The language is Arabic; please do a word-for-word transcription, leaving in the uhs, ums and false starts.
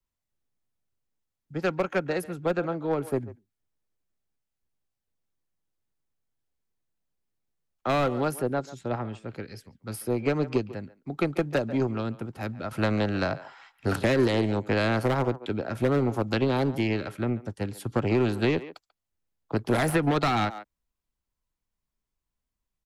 بيتر باركر ده اسم سبايدر مان جوه الفيلم. اه الممثل نفسه صراحة مش فاكر اسمه، بس جامد جدا. ممكن تبدأ بيهم لو انت بتحب افلام ال- الخيال العلمي وكده. انا صراحة كنت افلام المفضلين عندي الافلام بتاعت السوبر هيروز ديت، كنت بحس بمتعة.